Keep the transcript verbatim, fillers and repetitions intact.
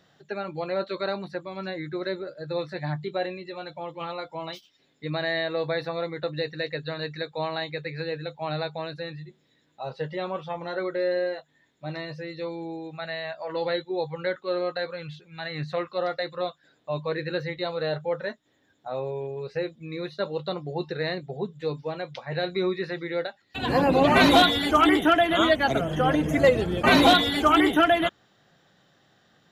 से मैंने बनवा चक्कर मुझे मैंने यूट्यूब एत भल से घाटी पारिनी जे मैंने कौन कौन है कौन ना ये मैंने लो भाई संगर मीटअप जाते केत जन जाते कौन ना के जाते कौन है कौन से आम सामने गोटे माने से जो माने लो भाई को अपडेट करवा टाइप माने इनसल्ट करवा टाइप करते एयरपोर्ट रे आउ से न्यूज टा बर्तमान बहुत रेंज बहुत जो माने वायरल भी होउची से वीडियोटा चोरी छोड़े देबे का चोरी छिलै देबे चोरी छोड़े